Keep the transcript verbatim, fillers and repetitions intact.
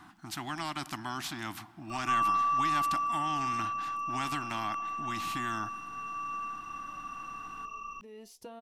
And so we're not at the mercy of whatever. We have to own whether or not we hear this time.